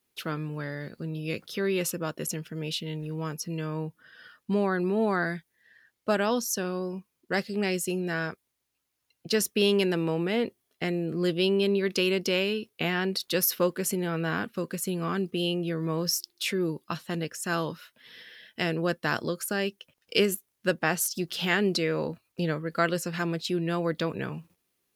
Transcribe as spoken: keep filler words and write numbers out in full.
from, where when you get curious about this information and you want to know more and more, but also recognizing that just being in the moment and living in your day-to-day and just focusing on that, focusing on being your most true, authentic self and what that looks like is the best you can do, you know, regardless of how much you know or don't know.